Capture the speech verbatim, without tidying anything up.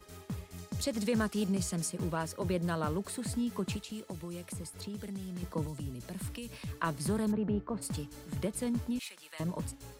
Před dvěma týdny jsem si u vás objednala luxusní kočičí obojek se stříbrnými kovovými prvky a vzorem rybí kosti v decentně šedivém odstínu.